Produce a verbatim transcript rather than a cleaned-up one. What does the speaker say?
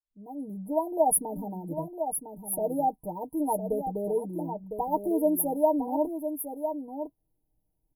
ನಂಗೆ ನಿಜವಾಗ್ಲೂ ಅಸಮಾಧಾನ ಆಗಿದೆ. ಸರಿಯಾದ ಟ್ರ್ಯಾಕಿಂಗ್ ಅಪ್ಡೇಟ್ ಬೇರೆ ಇಲ್ಲ. ಪ್ಯಾಕೇಜ್ ಸರಿಯಾಗಿ ನೋಡಿ ಸರಿಯಾಗಿ ನೋಡ್